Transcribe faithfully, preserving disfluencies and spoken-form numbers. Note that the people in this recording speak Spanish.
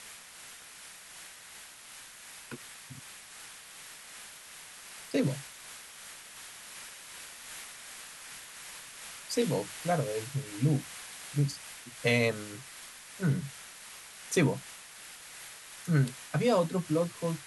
Sí, po. Sí, po, claro, es Lu. Luz. Em, hmm, sí, po. Hmm, Había otro plot hole